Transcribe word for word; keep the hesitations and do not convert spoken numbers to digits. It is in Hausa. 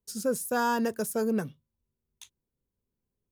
sassa na ƙasar nan.